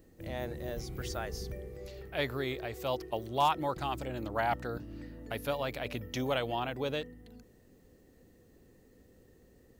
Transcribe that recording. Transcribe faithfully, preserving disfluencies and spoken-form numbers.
and as precise. I agree. I felt a lot more confident in the Raptor. I felt like I could do what I wanted with it.